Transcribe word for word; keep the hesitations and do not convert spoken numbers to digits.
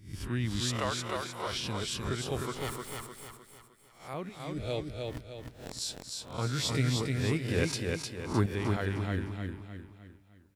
Three, we start start question that's critical for how do you help help help understand what they get when they hire you?